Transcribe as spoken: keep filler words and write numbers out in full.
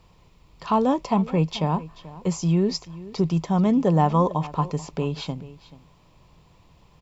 Colour temperature is used to determine the level of participation.